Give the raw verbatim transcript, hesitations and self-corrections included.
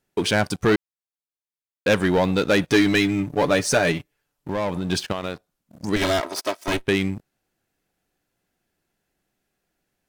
Yorkshire have to prove to everyone that they do mean what they say, rather than just trying to reel out the stuff they've been